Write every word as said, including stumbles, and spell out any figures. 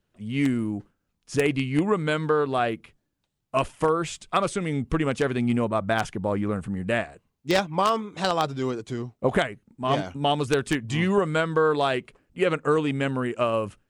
you, Zay, do you remember like a first? I'm assuming pretty much everything you know about basketball you learned from your dad. Yeah, mom had a lot to do with it too. Okay, mom, yeah. mom was there too. Do you remember like? Do you have an early memory of